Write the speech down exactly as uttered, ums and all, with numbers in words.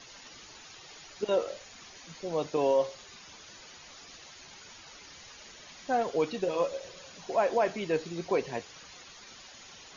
这这么多，但我记得外外币的是不是柜台